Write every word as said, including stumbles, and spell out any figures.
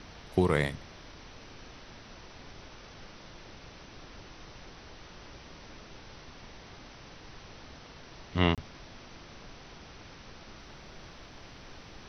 كورة يعني. مم.